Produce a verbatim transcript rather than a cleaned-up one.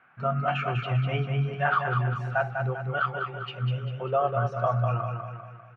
دان مشو که می می نخوری صد لقمه خوری که می غلام است آن را.